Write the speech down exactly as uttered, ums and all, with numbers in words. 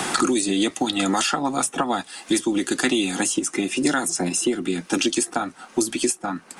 Грузия, Япония, Маршалловы острова, Республика Корея, Российская Федерация, Сербия, Таджикистан, Узбекистан.